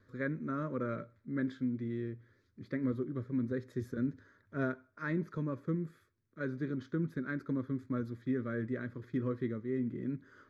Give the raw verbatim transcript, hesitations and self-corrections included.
Rentner oder Menschen, die, ich denke mal so über fünfundsechzig sind, äh, eins Komma fünf, also deren Stimmen sind eins Komma fünf mal so viel, weil die einfach viel häufiger wählen gehen.